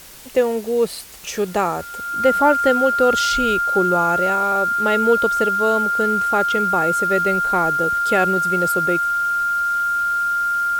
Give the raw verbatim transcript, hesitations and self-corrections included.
De un gust ciudat. De foarte multe ori și culoarea, mai mult observăm când facem baie, se vede în cadă, chiar nu-ți vine să o bei.